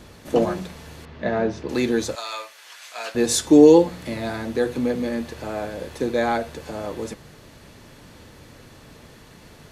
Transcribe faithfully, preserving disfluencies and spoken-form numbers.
formed as leaders of uh, this school, and their commitment uh, to that uh, was